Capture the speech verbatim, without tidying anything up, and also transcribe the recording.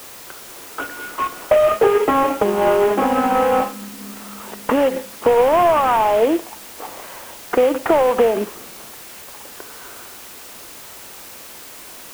Good boy. Good Golden.